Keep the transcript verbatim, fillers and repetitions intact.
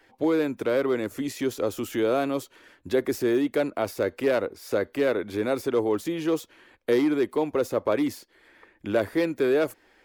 pueden traer beneficios a sus ciudadanos, ya que se dedican a saquear, saquear, llenarse los bolsillos e ir de compras a París. La gente de África